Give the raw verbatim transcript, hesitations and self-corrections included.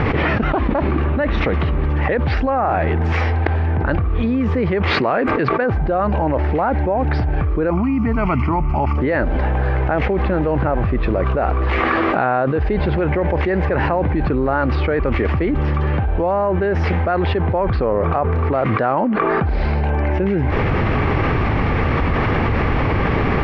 Next trick, hip slides. An easy hip slide is best done on a flat box with a wee bit of a drop off the end. I unfortunately don't have a feature like that. Uh, the features with a drop off the end can help you to land straight onto your feet, while this battleship box, or up, flat, down, since it's